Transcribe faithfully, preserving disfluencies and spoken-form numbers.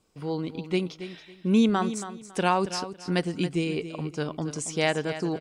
voel niet. Ik denk, niemand trouwt met het idee om te, om te scheiden. Dat doet